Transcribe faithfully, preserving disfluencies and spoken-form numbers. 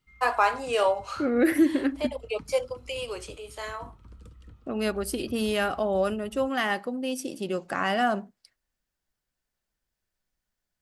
là quá nhiều. Ừ. Thế đồng nghiệp trên công ty của chị thì sao? Đồng nghiệp của chị thì ờ, ổn, nói chung là công ty chị thì được cái là